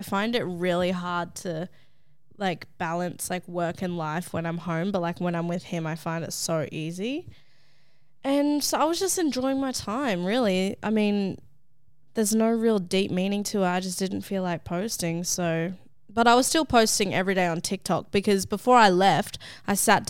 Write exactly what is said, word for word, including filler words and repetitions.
I find it really hard to like balance like work and life when I'm home, but like when I'm with him I find it so easy. And so I was just enjoying my time, really. I mean, there's no real deep meaning to it. I just didn't feel like posting. So, but I was still posting every day on TikTok because before I left, I sat